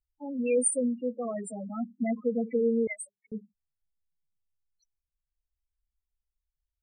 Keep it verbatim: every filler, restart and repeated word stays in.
और ये सुन के तो और ज्यादा मैं खुद अकेले नहीं रह सकती।